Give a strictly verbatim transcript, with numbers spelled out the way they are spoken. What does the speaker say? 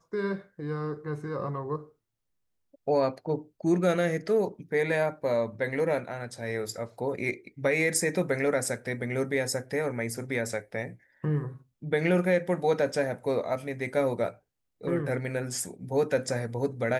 सकते हैं या कैसे आना होगा? वो आपको कूर्ग आना है तो पहले आप अ, बेंगलोर आ, आना चाहिए उस आपको बाई एयर से तो बेंगलोर आ सकते हैं, बेंगलोर भी आ सकते हैं और मैसूर भी आ सकते हैं। हम्म। बेंगलोर का एयरपोर्ट बहुत अच्छा है, आपको आपने देखा होगा। हम्म। टर्मिनल्स बहुत अच्छा है, बहुत बड़ा